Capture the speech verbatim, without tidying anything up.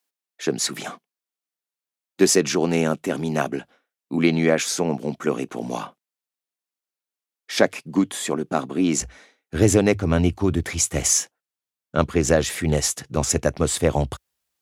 Je me souviens. De cette journée interminable où les nuages sombres ont pleuré pour moi. Chaque goutte sur le pare-brise résonnait comme un écho de tristesse, un présage funeste dans cette atmosphère empreinte